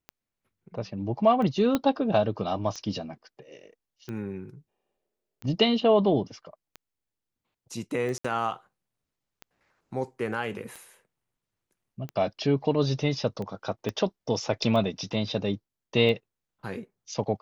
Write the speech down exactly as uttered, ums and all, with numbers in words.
確かに僕もあまり住宅街歩くのあんま好きじゃなくて、うん。自転車はどうですか？自転車持ってないです。なんか中古の自転車とか買って、ちょっと先まで自転車で行って、はい。そこか